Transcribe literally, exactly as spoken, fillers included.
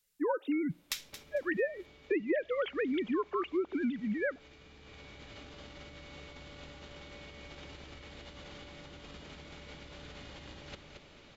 Your team. Every day. Say yes to us ringing into your first listen and meeting you ever.